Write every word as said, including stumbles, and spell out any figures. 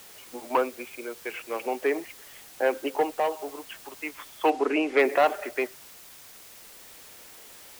humanos e financeiros que nós não temos, e como tal o grupo desportivo soube reinventar-se e tem